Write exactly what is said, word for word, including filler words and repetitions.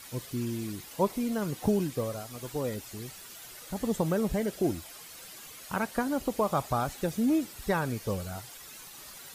ότι ό,τι είναι cool τώρα, να το πω έτσι, κάποτε στο μέλλον θα είναι cool. Άρα κάνε αυτό που αγαπάς και ας μην πιάνει τώρα.